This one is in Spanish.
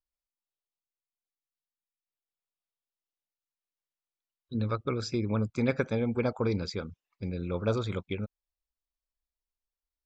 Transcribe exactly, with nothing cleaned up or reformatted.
En el básquetbol sí, bueno, tiene que tener buena coordinación en el- los brazos y los piernas.